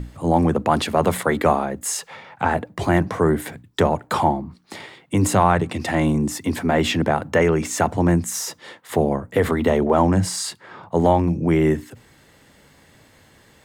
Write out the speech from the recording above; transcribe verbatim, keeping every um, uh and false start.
along with a bunch of other free guides at plant proof dot com. Inside, it contains information about daily supplements for everyday wellness, along with